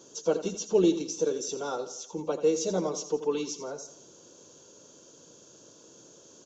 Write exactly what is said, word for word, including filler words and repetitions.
Els partits polítics tradicionals competeixen amb els populismes